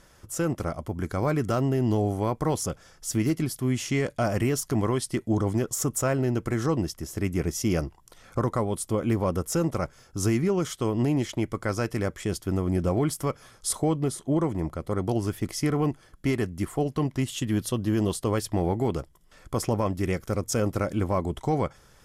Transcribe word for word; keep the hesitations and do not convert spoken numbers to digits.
Центра опубликовали данные нового опроса, свидетельствующие о резком росте уровня социальной напряженности среди россиян. Руководство Левада-центра заявило, что нынешние показатели общественного недовольства сходны с уровнем, который был зафиксирован перед дефолтом тысяча девятьсот девяносто восьмого года. По словам директора центра Льва Гудкова,